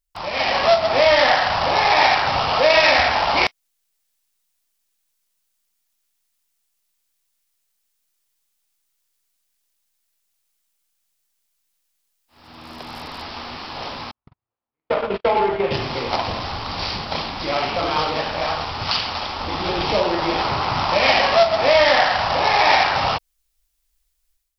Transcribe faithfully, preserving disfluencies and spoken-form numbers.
The shoulder again. See how you come out of that path? You do the shoulder again. There, there, there.